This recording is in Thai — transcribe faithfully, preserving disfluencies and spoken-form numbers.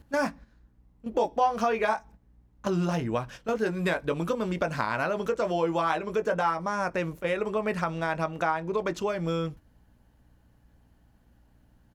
นะมึงปกป้องเขาอีกอะอะไรวะแล้วเดี๋ยวเนี่ยเดี๋ยวมึงก็มันมีปัญหานะแล้วมึงก็จะโวยวายแล้วมึงก็จะดราม่าเต็มเฟซแล้วมึงก็ไม่ทำงานทำการกูต้องไปช่วยมึง